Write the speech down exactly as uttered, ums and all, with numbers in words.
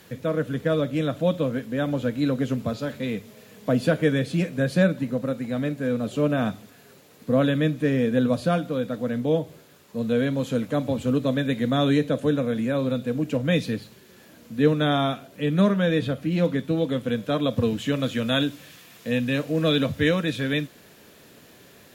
Está reflejado aquí en las fotos. Veamos aquí lo que es un pasaje, paisaje desértico prácticamente de una zona probablemente del basalto de Tacuarembó, donde vemos el campo absolutamente quemado, y esta fue la realidad durante muchos meses de un enorme desafío que tuvo que enfrentar la producción nacional en uno de los peores eventos